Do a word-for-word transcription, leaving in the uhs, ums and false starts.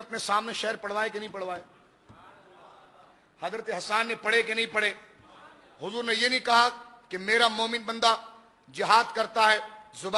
अपने सामने शेर पढ़वाए कि नहीं पढ़वाए? हजरत हसन ने पढ़े कि नहीं पढ़े? हुजूर ने ये नहीं कहा कि मेरा मोमिन बंदा जिहाद करता है,